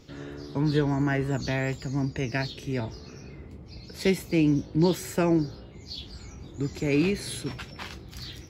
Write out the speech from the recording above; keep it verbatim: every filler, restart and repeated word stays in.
Vamos ver uma mais aberta, vamos pegar aqui, ó. Vocês têm noção do que é isso?